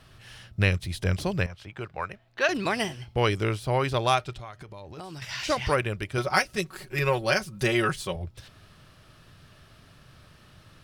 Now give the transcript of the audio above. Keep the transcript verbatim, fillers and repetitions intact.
Nancy Stencil. Nancy, good morning. Good morning. Boy, there's always a lot to talk about. Let's oh my gosh, jump yeah. right in because I think, you know, last day or so,